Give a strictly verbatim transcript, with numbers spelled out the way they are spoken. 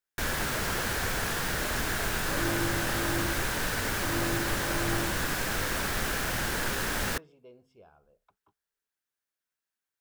residenziale